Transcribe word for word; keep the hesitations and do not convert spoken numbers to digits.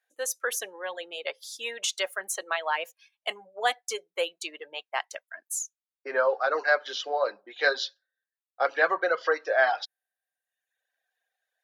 this person really made a huge difference in my life, and what did they do to make that difference? You know, I don't have just one, because I've never been afraid to ask.